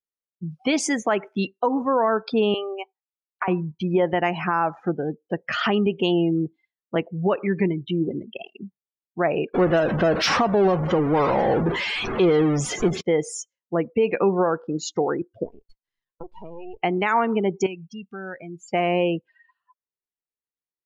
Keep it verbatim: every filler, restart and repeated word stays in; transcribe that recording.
this is like the overarching idea that I have for the, the kind of game, like what you're going to do in the game, right? Or the, the trouble of the world is, is this like big overarching story point. Okay. And now I'm going to dig deeper and say,